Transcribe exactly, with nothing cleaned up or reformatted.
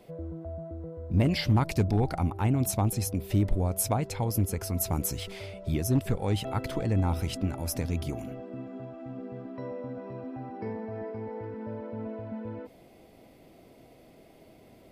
Mensch Magdeburg am einundzwanzigsten Februar zweitausendsechsundzwanzig. Hier sind für euch aktuelle Nachrichten aus der Region.